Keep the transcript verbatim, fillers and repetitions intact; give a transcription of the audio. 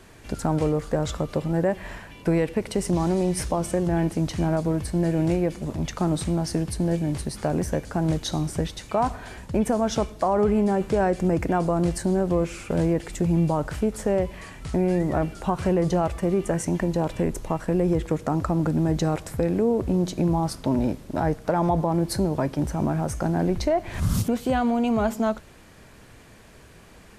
Ցան ոլորտի աշխատողները դու երբեք չես իմանում ինչ սպասել, նրանց ինչ հնարավորություններ ունի եւ ինչքան ուսումնասիրություններն են ցույց տալիս, այդքան մեծ շանսեր չկա։ Ինձ համար շատ տարօրինակ է այդ մեկնաբանությունը, որ երգչուհին Բաքվից է, փախել է ջարդերից, այսինքն ջարդերից փախել է, երկրորդ անգամ գնում է ջարդվելու, ինչ իմաստ ունի։ Այդ տրամաբանությունը ուղղակի ինձ համար հասկանալի չէ։ Լուսիա Մունի մասնակ